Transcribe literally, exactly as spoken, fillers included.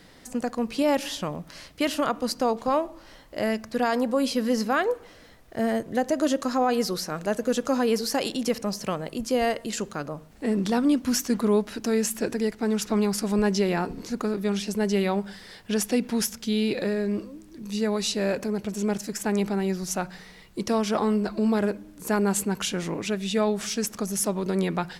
Jestem taką pierwszą, pierwszą apostołką, która nie boi się wyzwań, dlatego, że kochała Jezusa, dlatego, że kocha Jezusa i idzie w tą stronę, idzie i szuka Go. Dla mnie pusty grób to jest, tak jak Pan już wspomniał, słowo nadzieja, tylko wiąże się z nadzieją, że z tej pustki wzięło się tak naprawdę zmartwychwstanie Pana Jezusa i to, że On umarł za nas na krzyżu, że wziął wszystko ze sobą do nieba.